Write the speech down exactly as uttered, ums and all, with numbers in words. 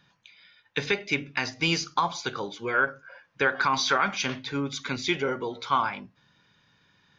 Effective as these obstacles were, their construction took considerable time.